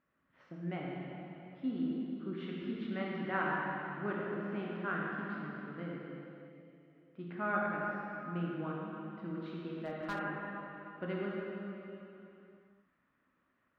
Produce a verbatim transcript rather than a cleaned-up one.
submit, he who should teach men to die would at the same time teach them to live. Dicaurchus made one to which he gave that title, but it was